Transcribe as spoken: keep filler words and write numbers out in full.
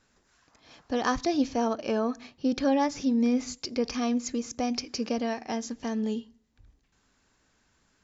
But after he fell ill, he told us he missed the times we spent together as a family.